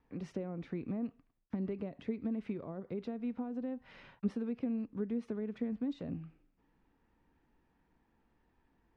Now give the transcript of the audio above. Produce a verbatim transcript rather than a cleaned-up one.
to stay on treatment and to get treatment if you are H I V positive, so that we can reduce the rate of transmission.